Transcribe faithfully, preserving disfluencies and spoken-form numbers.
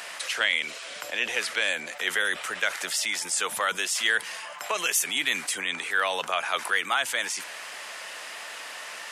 train, and it has been a very productive season so far this year. But listen, you didn't tune in to hear all about how great my fantasy